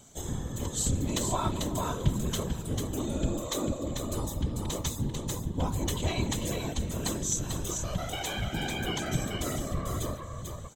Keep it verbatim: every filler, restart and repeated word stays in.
See me walk, walk, walking cane, cane,